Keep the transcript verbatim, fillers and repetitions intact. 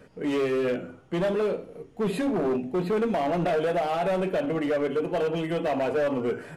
പിന്നെ നമ്മള് കുശു പോവും, കുശുവിന് മാമ ഉണ്ടാവില്ല, അത് ആരാന്ന് കണ്ടുപിടിക്കാൻ പറ്റില്ല. അത് പറഞ്ഞപ്പോൾ എനിക്ക് തമാശ വന്നത്,